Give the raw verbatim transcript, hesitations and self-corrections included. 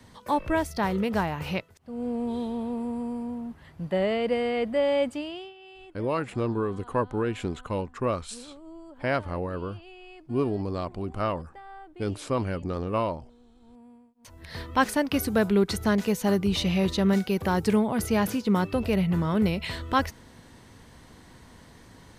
ऑपरा style में गाया है। A large number of the corporations called trusts have, however, little monopoly power, and some have none at all. Pakistan के सूबा बलूचिस्तान के सरहदी शहर चमन के ताजरों और सियासी जमातों के रहनुमाओं ने पाकिस्तान